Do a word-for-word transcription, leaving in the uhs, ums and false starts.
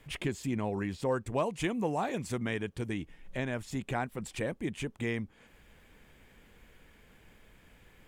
Casino Resort. Well, Jim, the Lions have made it to the N F C Conference Championship game.